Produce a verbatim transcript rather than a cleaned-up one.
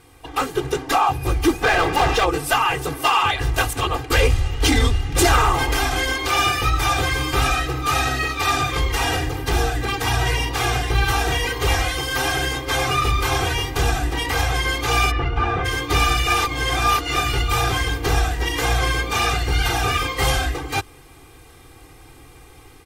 Under the cover, you better watch out, his eyes on fire. That's gonna break you down.